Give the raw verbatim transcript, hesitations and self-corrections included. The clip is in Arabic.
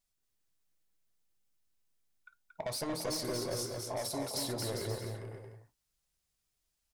عاصمة أثيوبيا عاصمة أثيوبيا إيه؟